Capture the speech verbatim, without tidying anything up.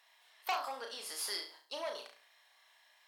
放空的意思是因为你